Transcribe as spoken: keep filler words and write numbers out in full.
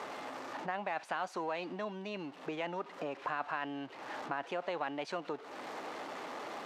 นางแบบสาวสวยนุ่มนิ่มปิยนุชเอกพาพันธ์มาเที่ยวไต้หวันในช่วงตรุษ